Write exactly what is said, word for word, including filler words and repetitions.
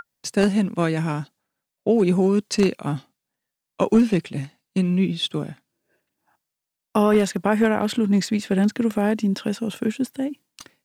sted hen, hvor jeg har ro i hovedet til at, at udvikle en ny historie. Og jeg skal bare høre dig afslutningsvis, hvordan skal du fejre din tres års fødselsdag?